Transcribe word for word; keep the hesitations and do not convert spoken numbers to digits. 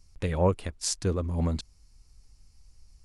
They all kept still a moment.